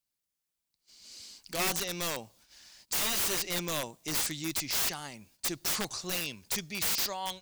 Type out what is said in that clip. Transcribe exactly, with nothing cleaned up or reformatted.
God's M O, Jesus' M O is for you to shine, to proclaim, to be strong